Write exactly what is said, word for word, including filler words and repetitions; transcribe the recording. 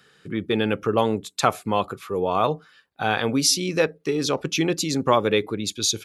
We've been in a prolonged tough market for a while. Uh, and we see that there's opportunities in private equity specifically